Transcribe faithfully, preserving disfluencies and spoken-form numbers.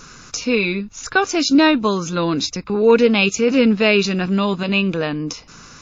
two. Scottish nobles launched a coordinated invasion of northern England.